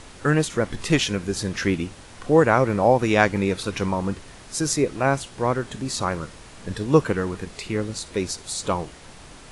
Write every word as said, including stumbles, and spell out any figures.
Earnest repetition of this entreaty, poured out in all the agony of such a moment, Sissy at last brought her to be silent, and to look at her with a tearless face of stone.